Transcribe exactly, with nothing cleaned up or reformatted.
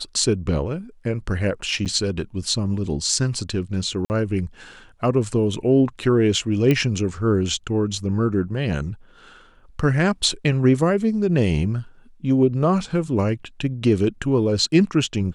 said Bella, and perhaps she said it with some little sensitiveness arriving out of those old curious relations of hers towards the murdered man, perhaps in reviving the name you would not have liked to give it to a less interesting